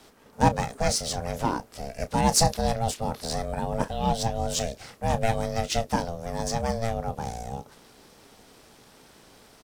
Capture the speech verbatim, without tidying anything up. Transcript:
Vabbè, queste sono le fatte. Il palazzetto dello sport sembra una cosa così. Noi abbiamo intercettato un finanziamento europeo